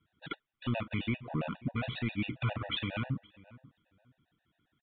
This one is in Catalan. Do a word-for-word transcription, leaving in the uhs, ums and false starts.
La pel·lícula va ser escrita per Sean.